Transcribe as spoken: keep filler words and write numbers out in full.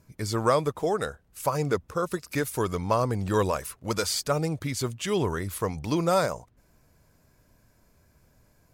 is around the corner. Find the perfect gift for the mom in your life with a stunning piece of jewelry from Blue Nile.